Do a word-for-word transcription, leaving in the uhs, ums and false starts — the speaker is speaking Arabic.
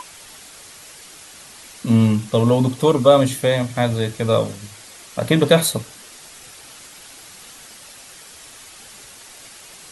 امم طب لو دكتور بقى مش فاهم حاجة زي كده أو... أكيد بتحصل.